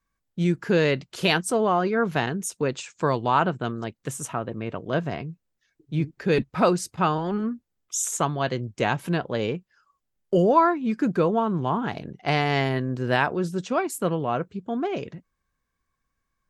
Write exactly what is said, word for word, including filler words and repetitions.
You could cancel all your events, which for a lot of them, like this is how they made a living. You could postpone somewhat indefinitely, or you could go online. And that was the choice that a lot of people made.